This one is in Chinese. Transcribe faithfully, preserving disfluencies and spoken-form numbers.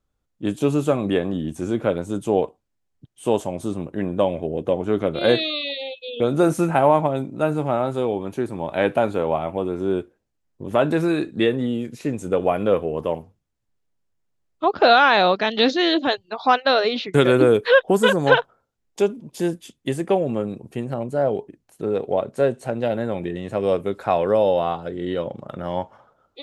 也就是像联谊，只是可能是做做从事什么运动活动，就可能哎，可能认识台湾环认识台湾，所以我们去什么哎淡水玩，或者是反正就是联谊性质的玩乐活动。好可爱哦，感觉是很欢乐的一群人。对对对，或是什么，就其实也是跟我们平常在我呃我在参加的那种联谊差不多，比如烤肉啊也有嘛，然后